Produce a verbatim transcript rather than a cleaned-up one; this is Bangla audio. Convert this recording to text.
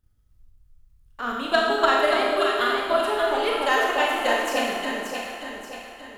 আমি বাবু বাজারে ওই আট বছর হলে কাছাকাছি যাচ্ছেন।